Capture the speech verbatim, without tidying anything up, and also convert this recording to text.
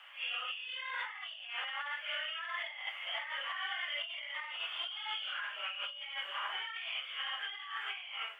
さんがつにじゅうさんにち金曜日、金曜日、